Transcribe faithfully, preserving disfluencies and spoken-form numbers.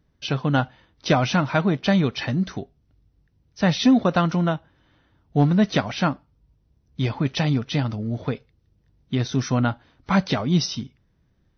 时候呢，脚上还会沾有尘土。在生活当中呢，我们的脚上也会沾有这样的污秽。耶稣说呢，把脚一洗，